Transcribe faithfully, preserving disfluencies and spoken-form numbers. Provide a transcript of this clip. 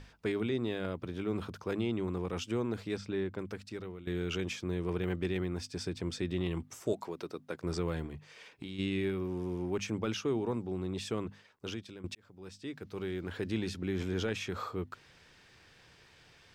появление определенных отклонений у новорожденных, если контактировали женщины во время беременности с этим соединением, ПФОК вот этот так называемый. И очень большой урон был нанесен жителям тех областей, которые находились в близлежащих к